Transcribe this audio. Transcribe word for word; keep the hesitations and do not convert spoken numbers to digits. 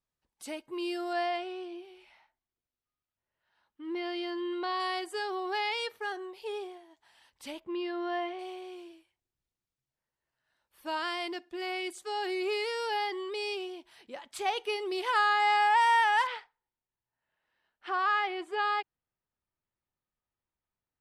Take me away, million miles away from here. Take me away, find a place for you and me. You're taking me higher, high as I